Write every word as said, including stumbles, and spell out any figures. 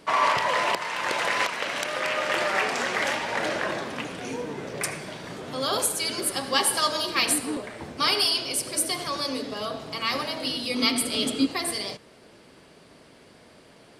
Hello, students of West Albany High School. My name is Krista Helen Mupo, and I want to be your next A S B president.